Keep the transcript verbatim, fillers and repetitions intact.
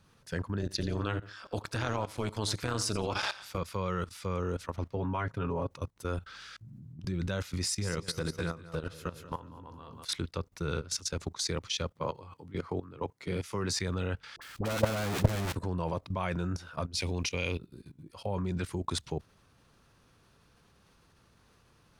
för en komma nio triljoner. Och det här får ju konsekvenser då för, för, för framförallt bondmarknaden då, att, att det är därför vi ser uppstället i räntor, för att man, man har slutat så att säga fokusera på att köpa obligationer, och förr eller senare det är en funktion av att Biden-administration så har mindre fokus på